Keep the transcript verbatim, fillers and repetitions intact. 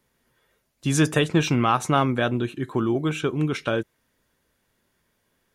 Diese technischen Maßnahmen werden durch ökologische Umgestaltung